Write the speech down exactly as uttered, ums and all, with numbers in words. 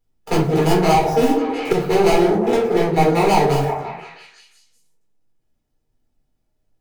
Confirmando así que fue Valencia quien encarnó la obra.